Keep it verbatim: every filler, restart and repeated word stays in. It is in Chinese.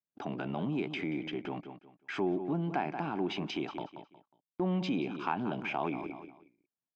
统的农业区域之中，属温带大陆性气候，冬季寒冷少雨。